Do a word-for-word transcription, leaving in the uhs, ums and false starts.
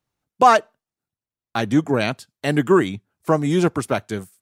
But I do grant and agree from a user perspective,